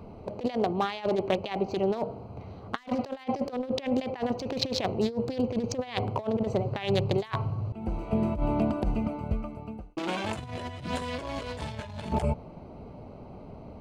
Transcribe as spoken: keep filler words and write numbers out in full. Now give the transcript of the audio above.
ത്തിലെന്നും മായാവതി പ്രഖ്യാപിച്ചിരുന്നു. ആയിരത്തി തൊള്ളായിരത്തി തൊണ്ണൂറ്റി രണ്ടിലെ തകർച്ചയ്ക്ക് ശേഷം യു പിയിൽ തിരിച്ചു വരാൻ കോൺഗ്രസിന് കഴിഞ്ഞിട്ടില്ല.